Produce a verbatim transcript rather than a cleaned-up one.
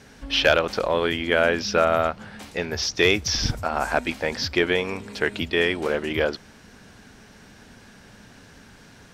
Shout out to all of you guys uh, in the States. Uh, happy Thanksgiving, Turkey Day, whatever you guys